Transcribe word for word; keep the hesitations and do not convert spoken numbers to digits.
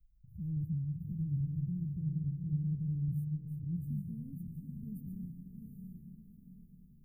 say with not hitting my revenue goal or those excuses goals, is that